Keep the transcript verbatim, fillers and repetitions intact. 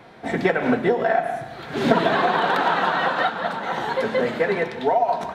Should get a Medill F. They're getting it wrong.